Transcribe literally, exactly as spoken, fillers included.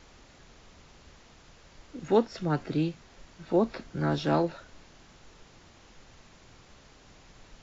Вот смотри, вот нажал.